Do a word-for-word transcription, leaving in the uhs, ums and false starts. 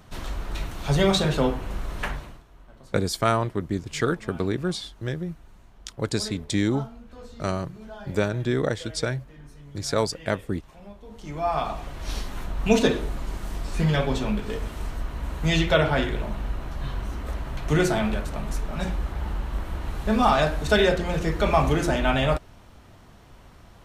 that is found would be the church or believers, maybe. What does he do? Uh, then do, I should say. He sells everything.